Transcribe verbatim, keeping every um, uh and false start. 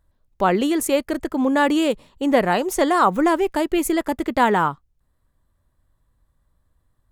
பள்ளியில் சேர்க்கறதுக்கு முன்னாடியே இந்த ரைம்ஸ் எல்லாம் அவளாவே கைபேசில கத்துக்கிட்டாளா?